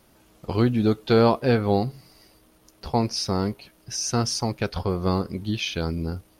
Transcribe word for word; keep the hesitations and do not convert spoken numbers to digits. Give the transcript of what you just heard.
Rue du Docteur Eyvans, trente-cinq, cinq cent quatre-vingts Guichen